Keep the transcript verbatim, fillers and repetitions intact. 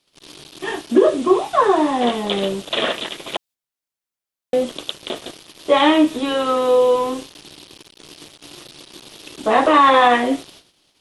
Good boy! Thank you! Bye-bye!